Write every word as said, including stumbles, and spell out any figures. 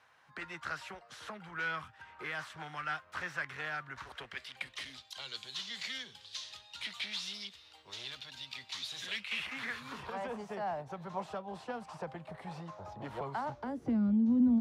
Pénétration sans douleur et à ce moment-là, très agréable pour ton petit cucu. Ah, le petit cucu Cucuzi. Oui, le petit cucu, c'est ça. Le cucu. Ouais, c'est ça. Ça me fait penser à mon chien parce qu'il s'appelle Cucuzi. C'est bien fois aussi. Ah, ah c'est un nouveau nom.